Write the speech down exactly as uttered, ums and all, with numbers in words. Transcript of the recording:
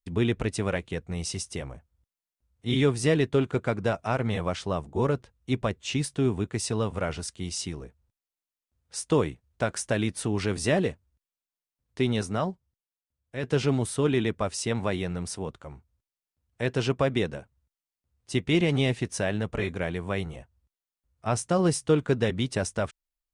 были противоракетные системы. Ее взяли только когда армия вошла в город и подчистую выкосила вражеские силы. Стой, так столицу уже взяли? Ты не знал? Это же мусолили по всем военным сводкам. Это же победа. Теперь они официально проиграли в войне. Осталось только добить оставшиеся